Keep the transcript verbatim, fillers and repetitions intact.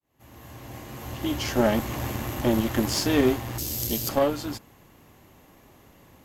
heat shrink, and you can see it closes